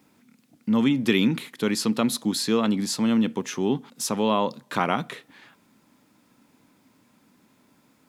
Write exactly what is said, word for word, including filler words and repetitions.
nový drink, ktorý som tam skúsil a nikdy som o ňom nepočul, sa volal Karak.